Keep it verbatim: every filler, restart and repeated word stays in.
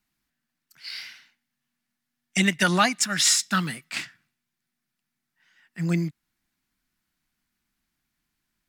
And it delights our stomach. And when